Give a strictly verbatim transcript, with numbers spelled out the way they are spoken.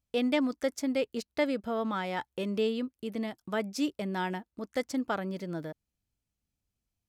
എന്റെ മുത്തച്ഛന്റെ ഇഷ്ടവിഭവമായ എന്റെയും ഇതിനു വജ്ജി എന്നാണ് മുത്തച്ഛൻ പറഞ്ഞിരുന്നത്.